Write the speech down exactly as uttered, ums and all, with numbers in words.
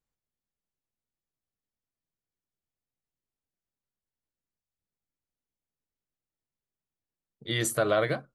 ¿Y está larga?